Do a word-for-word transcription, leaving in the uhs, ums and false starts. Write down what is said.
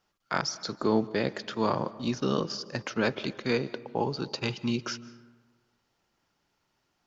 us to go back to our ethos and replicate all the techniques